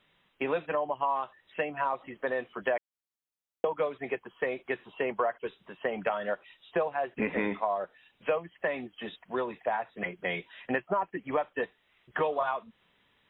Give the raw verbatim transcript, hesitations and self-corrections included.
He lives in Omaha, same house he's been in for decades. Still goes and get the same, gets the same breakfast at the same diner, still has the mm-hmm. same car. Those things just really fascinate me. And it's not that you have to go out